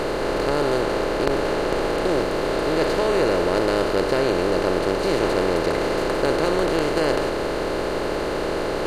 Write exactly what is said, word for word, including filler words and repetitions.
他呢，应应应该超越了王楠和张以宁的他们从技术层面讲，但他们就是在